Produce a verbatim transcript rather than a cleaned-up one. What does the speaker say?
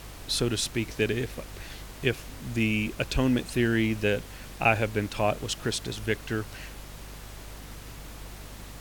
so to speak, that if if the atonement theory that I have been taught was Christus Victor,